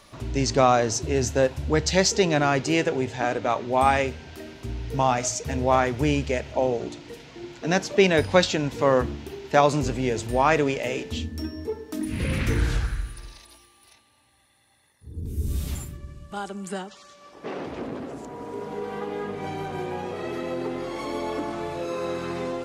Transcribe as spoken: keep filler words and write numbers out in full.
these guys is that we're testing an idea that we've had about why mice and why we get old. And that's been a question for thousands of years. Why do we age? Bottoms up.